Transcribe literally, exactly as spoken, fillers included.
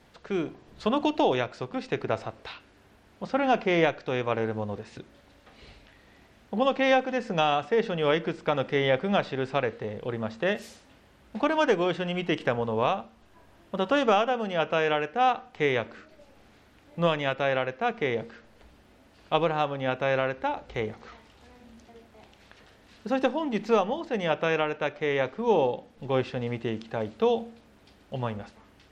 救う、そのことを約束してくださった。それが契約と呼ばれるものです。この契約ですが、聖書にはいくつかの契約が記されておりまして、これまでご一緒に見てきたものは、例えばアダムに与えられた契約、ノアに与えられた契約、アブラハムに与えられた契約、そして本日はモーセに与えられた契約をご一緒に見ていきたいと思います。